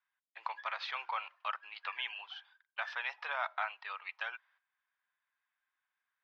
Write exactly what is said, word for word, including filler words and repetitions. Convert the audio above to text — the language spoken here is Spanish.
En comparación con Ornithomimus, la fenestra anteorbital